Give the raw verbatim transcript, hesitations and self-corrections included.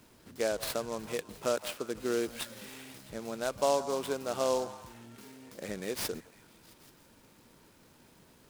Got some of them hitting putts for the groups. And when that ball goes in the hole, and it's a